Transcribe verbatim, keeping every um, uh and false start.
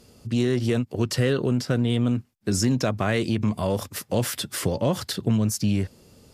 Immobilien, Hotelunternehmen sind dabei eben auch oft vor Ort, um uns die